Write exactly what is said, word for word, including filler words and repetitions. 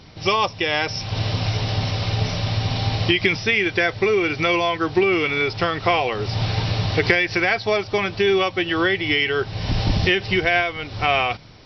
exhaust gas, you can see that that fluid is no longer blue and it has turned colors. Okay, so that's what it's going to do up in your radiator if you haven't uh,